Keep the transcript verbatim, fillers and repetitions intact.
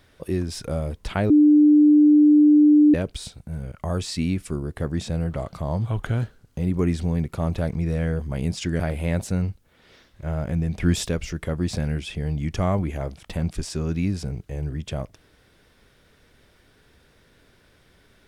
is uh, Tyler Steps, uh, R C for recovery center dot com. Okay. Anybody's willing to contact me there. My Instagram, Ty Hansen. Uh, and then through Steps Recovery Centers here in Utah, we have ten facilities and, and reach out.